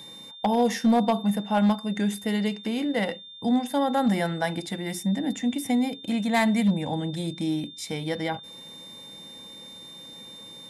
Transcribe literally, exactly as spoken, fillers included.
Aa, şuna bak, mesela parmakla göstererek değil de umursamadan da yanından geçebilirsin, değil mi? Çünkü seni ilgilendirmiyor onun giydiği şey ya da yap.